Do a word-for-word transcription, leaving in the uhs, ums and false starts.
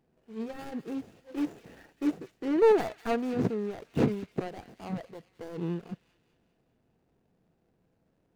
ya it's it's it's you know like I only use maybe like three products out of like the ten or